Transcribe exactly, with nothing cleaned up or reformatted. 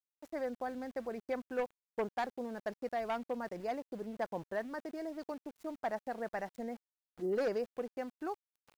eventualmente, por ejemplo, contar con una tarjeta de banco de materiales que permita comprar materiales de construcción para hacer reparaciones leves, por ejemplo,